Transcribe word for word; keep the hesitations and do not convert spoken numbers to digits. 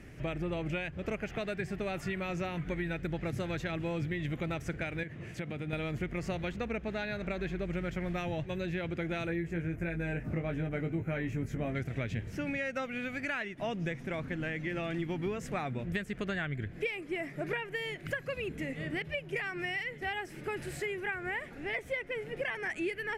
Bardzo dobrze. No trochę szkoda tej sytuacji, Maza powinien nad tym popracować albo zmienić wykonawcę karnych. Trzeba ten element wypracować. Dobre podania, naprawdę się dobrze mecz oglądało. Mam nadzieję, aby tak dalej. Myślę, że trener prowadzi nowego ducha i się utrzyma w Ekstraklasie. W sumie dobrze, że wygrali. Oddech trochę dla Jagiellonii, bo było słabo. Więcej podaniami gry. Pięknie, naprawdę znakomity. Lepiej gramy, teraz w końcu strzeli bramę. Wersja jakaś wygrana i jedenaście